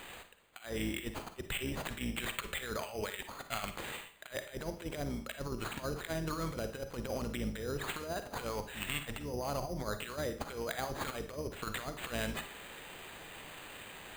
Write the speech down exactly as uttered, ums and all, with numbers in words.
I it, it pays to be just prepared always. Um, I, I don't think I'm ever the smartest guy in the room, but I definitely don't want to be embarrassed for that. So mm-hmm. I do a lot of homework. You're right. So Alex and I both, for Drunk Friends,